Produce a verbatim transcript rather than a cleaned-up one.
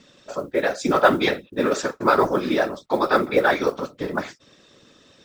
frontera, sino también de los hermanos bolivianos, como también hay otros temas